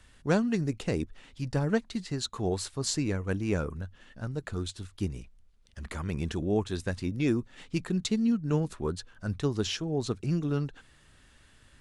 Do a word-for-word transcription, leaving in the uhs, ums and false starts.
Rounding the Cape, he directed his course for Sierra Leone and the coast of Guinea, and coming into waters that he knew, he continued northwards until the shores of England